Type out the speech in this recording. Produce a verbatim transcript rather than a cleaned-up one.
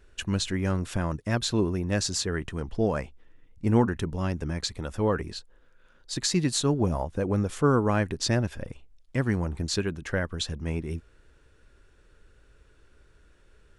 which Mister Young found absolutely necessary to employ in order to blind the Mexican authorities, succeeded so well that when the fur arrived at Santa Fe, everyone considered the trappers had made a